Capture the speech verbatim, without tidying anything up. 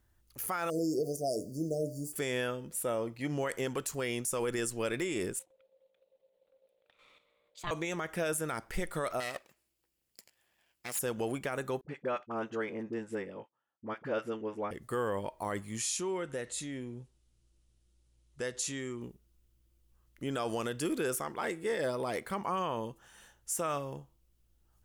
Finally, it was like, you know, you film, so you're more in between, so it is what it is. So me and my cousin, I pick her up. I said, well, we got to go pick up Andre and Denzel. My cousin was like, girl, are you sure that you, that you, you know, want to do this? I'm like, yeah, like, come on. So